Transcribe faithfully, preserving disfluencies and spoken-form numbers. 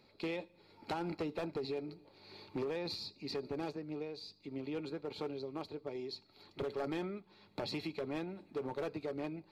que tanta i tanta gent, milers i centenars de milers i milions de persones del nostre país, reclamem pacíficament, democràticament,